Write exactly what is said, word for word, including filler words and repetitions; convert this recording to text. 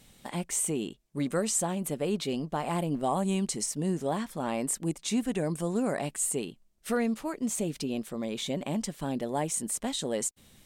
X C. Reverse signs of aging by adding volume to smooth laugh lines with Juvederm Volure X C. For important safety information and to find a licensed specialist,